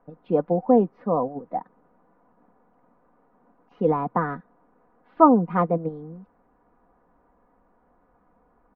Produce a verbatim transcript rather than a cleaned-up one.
绝不会错误的。起来吧，奉他的名。